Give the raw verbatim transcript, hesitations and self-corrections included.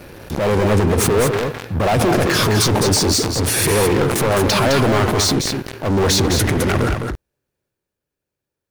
better than ever before, but I think the consequences of failure for our entire democracy are more significant than ever.